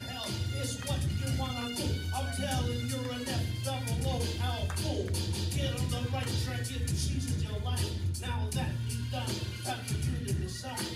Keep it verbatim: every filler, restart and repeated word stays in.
Hell is what you wanna do. I'm telling you're an F double O L fool. Get on the right track if you season your life. Now that you've done, time for you to decide.